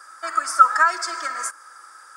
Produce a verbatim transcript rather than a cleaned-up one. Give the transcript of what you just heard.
Questo Kai Cheken